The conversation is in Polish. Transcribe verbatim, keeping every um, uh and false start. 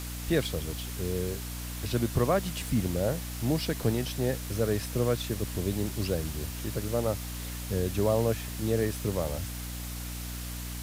Pierwsza rzecz. Żeby prowadzić firmę, muszę koniecznie zarejestrować się w odpowiednim urzędzie, czyli tak zwana działalność nierejestrowana.